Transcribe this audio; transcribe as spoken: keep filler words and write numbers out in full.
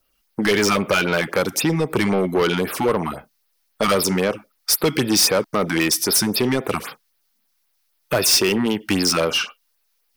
Горизонтальная картина прямоугольной формы. Размер сто пятьдесят на двести сантиметров. Осенний пейзаж.